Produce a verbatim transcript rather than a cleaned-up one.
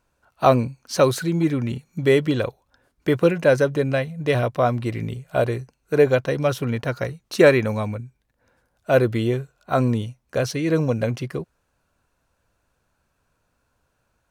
आं सावस्रि मिरुनि बे बिलआव बेफोर दाजाबदेरनाय देहा फाहामगिरिनि आरो रोगाथाइ मासुलनि थाखाय थियारि नङामोन, आरो बेयो आंनि गासै रोंमोनदांथिखौ